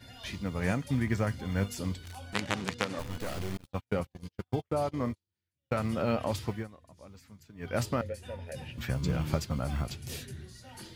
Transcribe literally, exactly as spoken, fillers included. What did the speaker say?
verschiedene Varianten, wie gesagt, im Netz und man kann sich dann auch mit der Arduino-Software auf diesen Chip hochladen und dann äh, ausprobieren, ob alles funktioniert. Erstmal am besten einen heimischen Fernseher, falls man einen hat.